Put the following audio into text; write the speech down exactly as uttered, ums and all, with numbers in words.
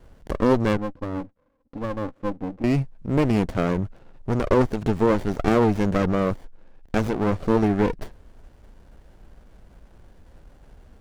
The old man replied, Did I not so be? Many a time, when the oath of divorce was always in thy mouth, as it were fully writ.